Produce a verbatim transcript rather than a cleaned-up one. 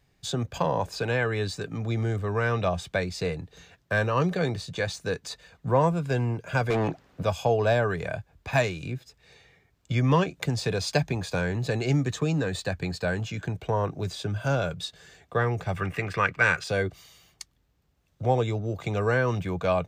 some paths and areas that we move around our space in. And I'm going to suggest that rather than having the whole area paved, you might consider stepping stones, and in between those stepping stones, you can plant with some herbs, ground cover and things like that. So while you're walking around your garden,